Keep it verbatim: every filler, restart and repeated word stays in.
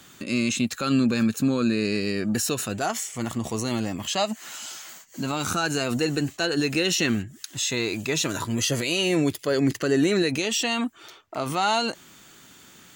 שנתקלנו בהם אתמול בסוף הדף, ואנחנו חוזרים עליהם עכשיו. דבר אחד זה ההבדל בין טל לגשם, שגשם אנחנו משוועים ומתפללים לגשם, אבל